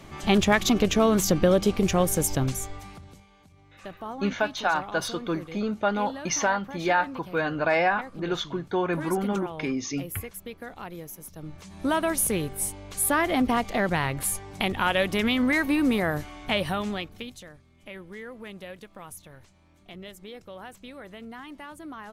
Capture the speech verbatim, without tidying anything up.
and traction control and stability control systems. In facciata, sotto il timpano, i santi Jacopo e Andrea dello scultore Bruno Lucchesi. Leather seats, side impact airbags, an auto-dimming rear view mirror, a HomeLink feature, a rear window defroster. And this vehicle has fewer than nine thousand miles.